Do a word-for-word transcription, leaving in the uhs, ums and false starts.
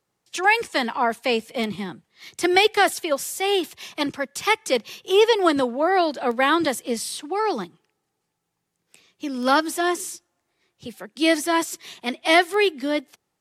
strengthen our faith in him, to make us feel safe and protected even when the world around us is swirling. He loves us, he forgives us, and every good